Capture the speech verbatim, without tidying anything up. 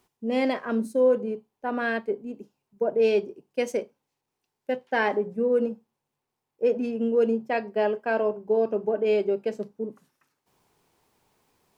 Nene am sodi tamate ɗiɗi boɗeje kese fettaɗe joni e ɗi ngoni caggal karot goto boɗejo keso fulɓe.